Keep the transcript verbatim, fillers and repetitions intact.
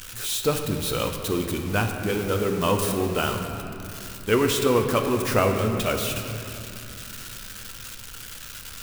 stuffed himself till he could not get another mouthful down. There were still a couple of trout untouched.